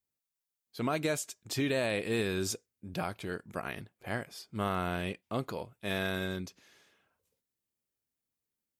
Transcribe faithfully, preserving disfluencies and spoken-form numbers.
So my guest today is Doctor Brian Paris, my uncle. And